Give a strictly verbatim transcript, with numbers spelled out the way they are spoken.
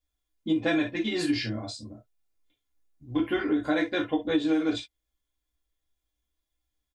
internetteki iz düşümü aslında. Bu tür karakter toplayıcıları da